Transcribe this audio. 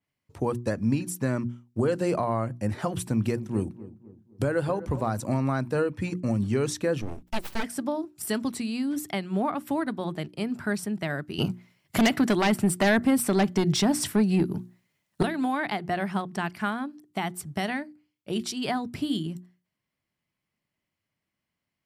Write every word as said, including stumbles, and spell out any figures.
support that meets them where they are and helps them get through. BetterHelp provides online therapy on your schedule. It's flexible, simple to use, and more affordable than in-person therapy. Connect with a licensed therapist selected just for you. Learn more at better help dot com. That's better, H E L P